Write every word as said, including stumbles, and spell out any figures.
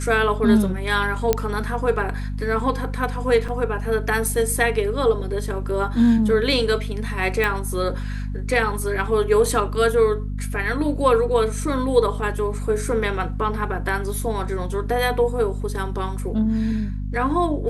摔了或者怎么样、嗯、然后可能他会把然后他他他会他会把他的单塞塞给饿了么的小哥、嗯、就是另一个平台这样子这样子然后有小哥就是反正路过如果顺路的话就会顺便把帮他把单子送了，这种就是大家都会有互相帮助。嗯，然后